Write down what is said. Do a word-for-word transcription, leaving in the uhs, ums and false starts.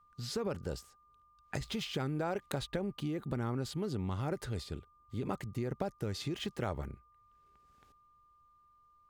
زبردست! اسہ چھ شاندار کسٹم کیک بناونس منٛز مہارت حٲصل یم اکھ دیرپا تاثیر چھ تراوان۔